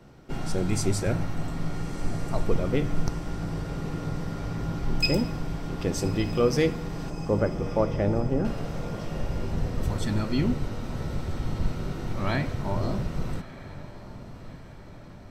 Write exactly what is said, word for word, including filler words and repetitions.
So this is a output of it. Okay, you can simply close it, go back to four channel here, four channel view, alright, or